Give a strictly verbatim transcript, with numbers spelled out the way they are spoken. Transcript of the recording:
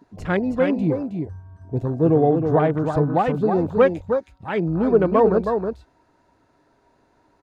tiny reindeer, reindeer with a little old driver so lively and quick, I knew in a moment